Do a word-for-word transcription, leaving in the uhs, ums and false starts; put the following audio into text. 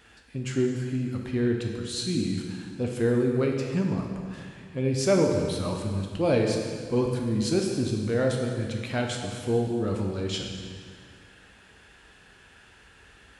In truth, he appeared to perceive that fairly waked him up, and he settled himself in his place, both to resist his embarrassment and to catch the full revelation.